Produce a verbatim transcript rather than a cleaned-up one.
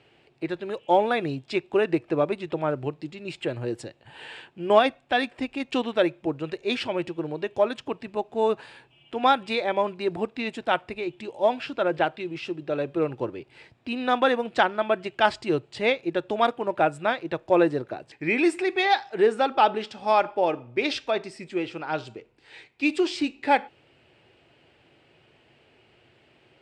এটা তুমি অনলাইনেই চেক করে দেখতে পাবে যে তোমার ভর্তিটি নিশ্চয়ন হয়েছে। নয় তারিখ থেকে চৌদ্দ তারিখ পর্যন্ত এই সময়টুকুর মধ্যে কলেজ কর্তৃপক্ষ তোমার যে অ্যামাউন্ট দিয়ে ভর্তি হয়েছে তার থেকে একটি অংশ তারা জাতীয় বিশ্ববিদ্যালয়ে প্রেরণ করবে। তিন নম্বর এবং চার নম্বর যে কাজটি হচ্ছে এটা তোমার কোনো কাজ না, এটা কলেজের কাজ। রিলিজ স্লিপে রেজাল্ট পাবলিশড হওয়ার পর বেশ কয়েকটি সিচুয়েশন আসবে। কিছু শিক্ষার্থী